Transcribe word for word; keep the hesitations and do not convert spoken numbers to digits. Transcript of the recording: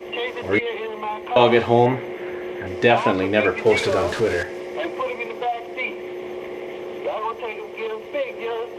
I'll get home and definitely never post it on Twitter.